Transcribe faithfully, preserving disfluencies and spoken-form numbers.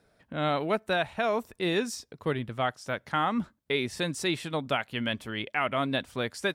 Uh, What the Health is, according to Vox dot com, a sensational documentary out on Netflix that